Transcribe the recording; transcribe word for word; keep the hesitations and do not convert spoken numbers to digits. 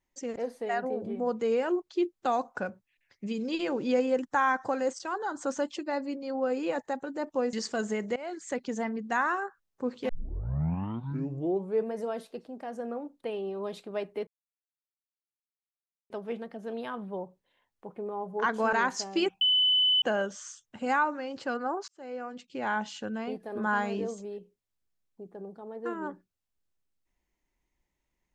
Assim, Eu sei, era um entendi. modelo que toca vinil e aí ele tá colecionando. Se você tiver vinil aí, até para depois desfazer dele, se você quiser me dar, porque Eu vou ver, mas eu acho que aqui em casa não tem. Eu acho que vai ter, talvez na casa da minha avó, porque meu avô agora tinha, as sabe? fitas, realmente eu não sei onde que acha, né? Fita nunca mais eu Mas vi. Fita nunca mais eu ah, vi.